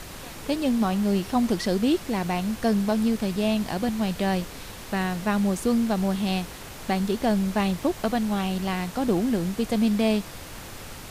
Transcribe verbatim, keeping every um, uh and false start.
Thế nhưng mọi người không thực sự biết là bạn cần bao nhiêu thời gian ở bên ngoài trời. Và vào mùa xuân và mùa hè, bạn chỉ cần vài phút ở bên ngoài là có đủ lượng vitamin D.